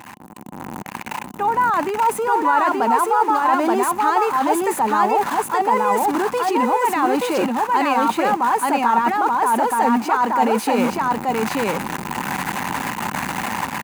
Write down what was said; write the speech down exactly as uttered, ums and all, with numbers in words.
ટોળા આદિવાસીઓ દ્વારા બનાવવામાં આવેલી સ્થાનિક હસ્તકલાઓ હસ્તકલાઓ સ્મૃતિ ચિહ્નો બનાવે છે અને આપણામાં સકારાત્મકતાનો સંચાર કરે છે.